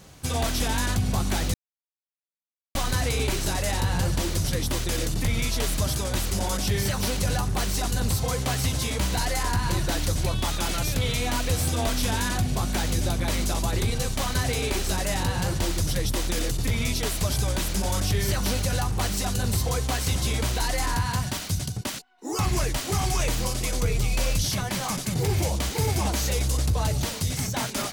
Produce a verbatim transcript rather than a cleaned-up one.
Точат, пока не фонари заряд. Мы будем жечь тут электричество, что есть мочи. Всем жителям подземным свой позитив даря. И до тех пор, пока нас не обесточат, пока не догорит аварийный фонари заряд. Мы будем жечь тут электричество, что есть мочи. Всем жителям подземным свой позитив даря. Run away, run away from the radiation. Move on, move on, say goodbye to the sun.